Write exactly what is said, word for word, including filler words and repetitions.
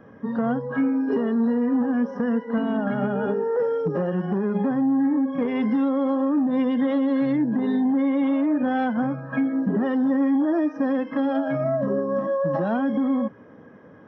काफी चल न सका दर्द बन के जो मेरे दिल में रहा ढल न सका जादू